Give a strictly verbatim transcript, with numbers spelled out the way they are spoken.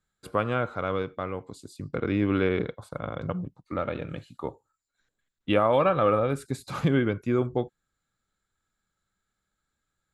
España, Jarabe de Palo, pues es imperdible, o sea, era muy popular allá en México. Y ahora la verdad es que estoy metido un poco